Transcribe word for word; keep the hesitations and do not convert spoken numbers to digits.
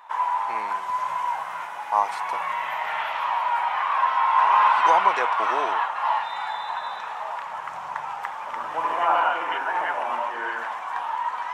음. 아 진짜? 아, 이거 한번 내가 보고